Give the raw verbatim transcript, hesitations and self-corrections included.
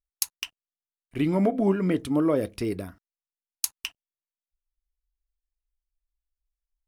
Ring'o mobul mit moloyo ateda.